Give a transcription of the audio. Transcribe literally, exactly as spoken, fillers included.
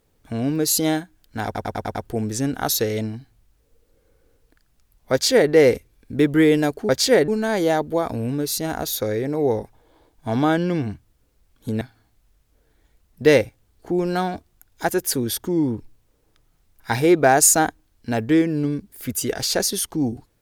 nwomasua na apɔmuden asɔe no. Ɔkyerɛ dɛ bebree na ku ɔkyerɛ na yɛ aboa nwomasua asɔe no wɔ ɔman no mu nyina. Dɛ ku no atetew skuul ahebaasa na dunum fiti ahyɛse skuul